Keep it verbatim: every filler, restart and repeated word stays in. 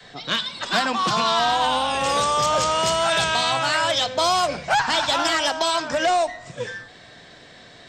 ฮะให้นมโอ้ระบองเอาระบองให้จะหน้าระบองคือลูก